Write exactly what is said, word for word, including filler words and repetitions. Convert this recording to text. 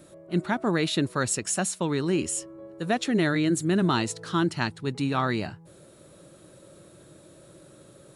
In preparation for a successful release, the veterinarians minimized contact with Diaria.